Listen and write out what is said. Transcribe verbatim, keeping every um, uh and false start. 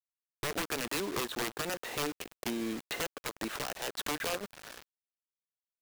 what we're going to do is we're going to take the tip of the flathead screwdriver